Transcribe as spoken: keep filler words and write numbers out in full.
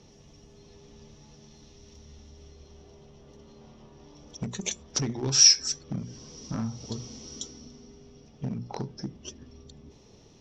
Какие приглашения? А, вот. Купить.